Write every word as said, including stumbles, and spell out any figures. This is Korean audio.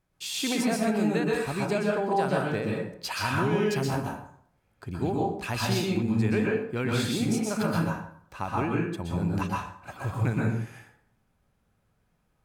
심히 생각했는데 답이 잘 떠오르지 않을 때 잠을 잔다. 그리고 다시 문제를 열심히 생각한다. 답을 적는다. 라고 하는